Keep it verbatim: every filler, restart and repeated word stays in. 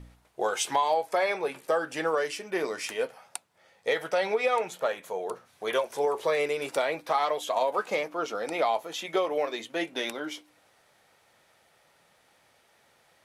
We're a small family, third generation dealership. Everything we own's paid for. We don't floor plan anything. Titles to all of our campers are in the office. You go to one of these big dealers,